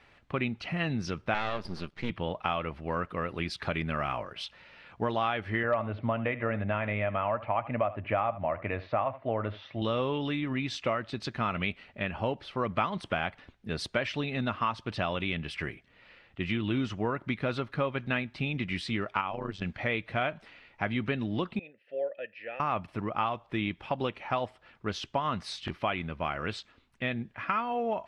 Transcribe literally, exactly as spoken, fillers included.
putting tens of thousands of people out of work or at least cutting their hours. We're live here on this Monday during the nine a m hour talking about the job market as South Florida slowly restarts its economy and hopes for a bounce back, especially in the hospitality industry. Did you lose work because of COVID nineteen? Did you see your hours and pay cut? Have you been looking for a job throughout the public health response to fighting the virus? And how